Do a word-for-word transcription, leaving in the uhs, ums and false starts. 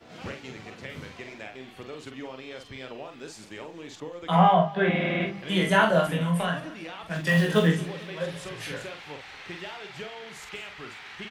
Breaking the containment, getting that in. For those of you on E S P N one, this is the only score of the game. 哦，对于列加的肥牛饭，真是特别喜欢。是。